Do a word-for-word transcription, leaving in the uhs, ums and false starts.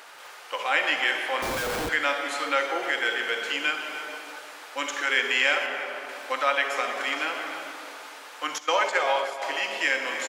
Doch einige von der sogenannten Synagoge der Libertiner und Kyrenäer und Alexandriner und Leute aus Kilikien und